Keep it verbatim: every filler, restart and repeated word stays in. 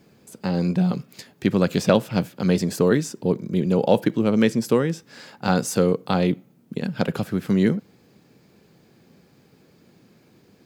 And um, people like yourself have amazing stories, or you know of people who have amazing stories. Uh, so I yeah had a coffee from you.